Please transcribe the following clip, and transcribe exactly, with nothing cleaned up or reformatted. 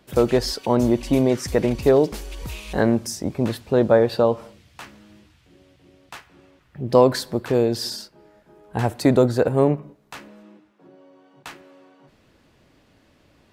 Focus on your teammates getting killed, and you can just play by yourself. Dogs, because I have two dogs at home.